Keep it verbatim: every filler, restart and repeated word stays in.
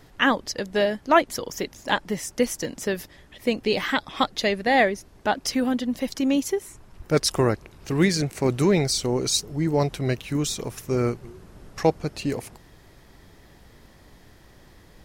out of the light source. It's at this distance of, I think the hutch over there is about two hundred fifty metres? That's correct. The reason for doing so is we want to make use of the property of